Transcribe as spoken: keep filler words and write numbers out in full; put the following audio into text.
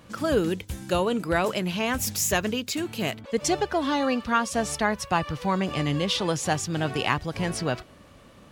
Include Go and Grow Enhanced seventy-two Kit. The typical hiring process starts by performing an initial assessment of the applicants who have